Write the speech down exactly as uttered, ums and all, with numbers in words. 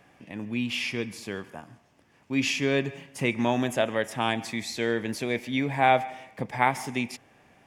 and we should serve them. We should take moments out of our time to serve. And so if you have capacity to